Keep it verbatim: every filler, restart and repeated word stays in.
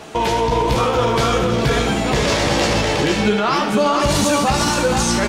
In de naam van onze vaders.